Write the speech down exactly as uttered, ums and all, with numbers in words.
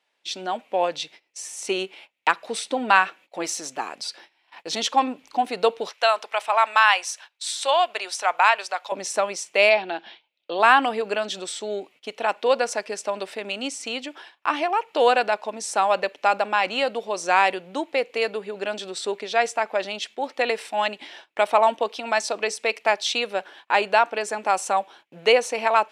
A gente não pode se acostumar com esses dados. A gente convidou, portanto, para falar mais sobre os trabalhos da comissão externa lá no Rio Grande do Sul, que tratou dessa questão do feminicídio, a relatora da comissão, a deputada Maria do Rosário, do P T do Rio Grande do Sul, que já está com a gente por telefone para falar um pouquinho mais sobre a expectativa aí da apresentação desse relatório.